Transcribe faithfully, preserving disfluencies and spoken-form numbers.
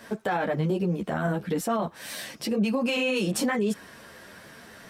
다라는 얘기입니다. 그래서 지금 미국이 지난